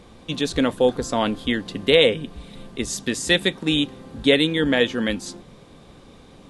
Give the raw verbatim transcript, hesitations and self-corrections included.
You're just going to focus on here today is specifically getting your measurements